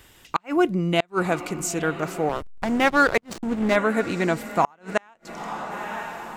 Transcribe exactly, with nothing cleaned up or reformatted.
I would never have considered before. I never, I just would never have even have thought of that.